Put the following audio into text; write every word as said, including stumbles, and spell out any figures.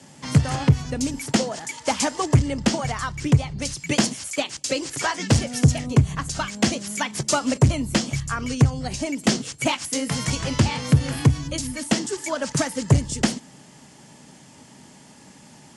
The mink sporter, the heroin importer. I be that rich bitch, stack banks by the chips. Check it, I spot pits like Spud McKenzie. I'm Leon Lahimsey. Taxes is getting taxes. It's essential for the presidential.